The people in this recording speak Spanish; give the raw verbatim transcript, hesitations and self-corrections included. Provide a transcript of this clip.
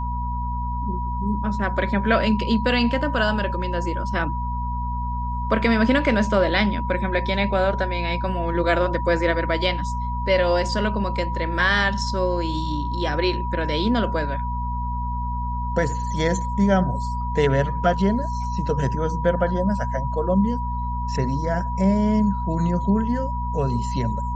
Mm, O sea, por ejemplo, ¿en qué, y, pero ¿en qué temporada me recomiendas ir? O sea, porque me imagino que no es todo el año. Por ejemplo, aquí en Ecuador también hay como un lugar donde puedes ir a ver ballenas, pero es solo como que entre marzo y, y abril, pero de ahí no lo puedes ver. Pues si es, digamos, de ver ballenas, si tu objetivo es ver ballenas acá en Colombia, sería en junio, julio o diciembre.